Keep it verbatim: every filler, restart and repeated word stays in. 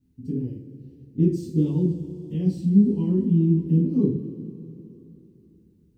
today. It's spelled S U R E N O.